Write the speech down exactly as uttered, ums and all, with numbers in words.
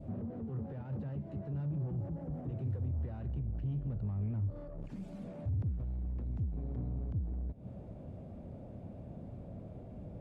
और प्यार चाहे कितना भी हो, लेकिन कभी प्यार की भीख मत मांगना।